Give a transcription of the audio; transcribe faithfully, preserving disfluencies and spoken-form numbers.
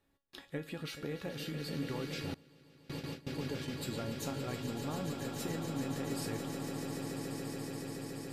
Elf Jahre später erschien es in Deutschland. Im Unterschied zu seinen zahlreichen Romanen und Erzählungen nennt er es selbst